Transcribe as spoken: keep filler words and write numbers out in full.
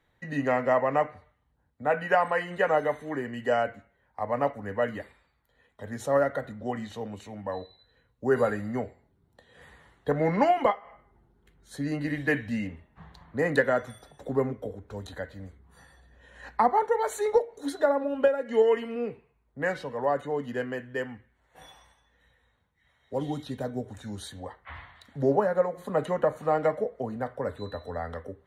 Binganga abanaku nadira amayinja n'agafuula emigaati abanaku ne balya kati sawa yakati goliiso omusumbawo webale nnyo temunumba siringiridde eddiini naye njagala tukubemukko ku ttooki katini abantu abasinga okusigala mu mbeera gy'olimu n'ensonga lwaki ogiremeddemu waliwo kyetaaga okukyusibwa bw'oba oyagala okufuna kyotafunangako olina kukola kyotakolangako